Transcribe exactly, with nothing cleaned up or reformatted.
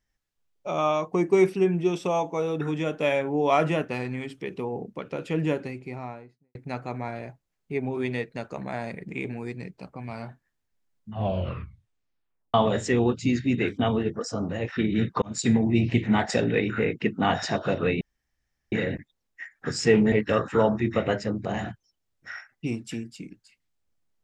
आ, कोई कोई फिल्म जो सौ करोड़ हो जाता है वो आ जाता है न्यूज़ पे, तो पता चल जाता है कि हाँ इसने इतना कमाया, ये मूवी ने इतना कमाया है, ये मूवी ने इतना कमाया। और हाँ, वैसे वो चीज भी देखना मुझे पसंद है कि कौन सी मूवी कितना चल रही है, कितना अच्छा कर रही है। उससे मेरिट और फ्लॉप भी पता चलता है। जी जी जी जी।